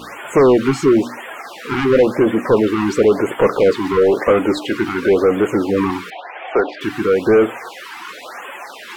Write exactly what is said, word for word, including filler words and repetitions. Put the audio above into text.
So this is one of the things we promised when we started this podcast was all trying to do stupid ideas, and this is one of such stupid ideas.